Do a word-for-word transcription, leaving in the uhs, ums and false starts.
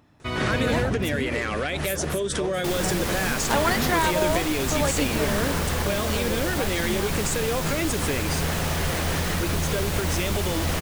I'm in an urban area now, right? As opposed to where I was in the past. I want to travel. The other videos you've like seen. Well, even in an urban area, we can study all kinds of things. We can study, for example, the